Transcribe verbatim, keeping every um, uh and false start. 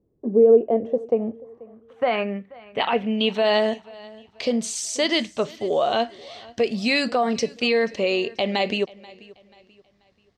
really interesting thing that I've never considered before, but you going to therapy and maybe you're